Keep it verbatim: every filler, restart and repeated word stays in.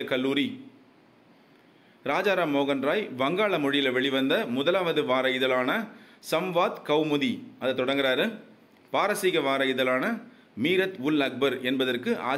கல்லூரி. ராஜாராம் மோகன் ராய் வங்காள மொழியில் வெளிவந்த முதலாவது வார இதழான சம்வாத் கௌமுதி அதை தொடங்குறாரு. பாரசீக வார இதழான மீரத் உல் அக்பர் என்பதற்கு